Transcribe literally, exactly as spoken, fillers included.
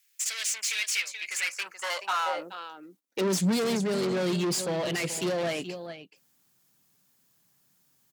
to listen to it too, because I think that um, it was really, really, really useful, and I feel like